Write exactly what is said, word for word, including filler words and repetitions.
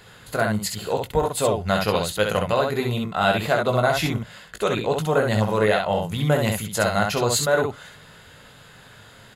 stranických odporcov na čele s Petrom Pellegrinim a Richardom Rašim, ktorí otvorene hovoria o výmene Fica na čele Smeru.